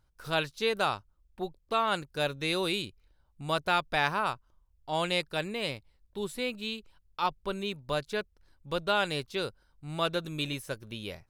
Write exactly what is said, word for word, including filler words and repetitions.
खर्चे दा भुगतान करदे होई मता पैहा औने कन्नै तुसें गी अपनी बचत बधाने च मदद मिली सकदी ऐ।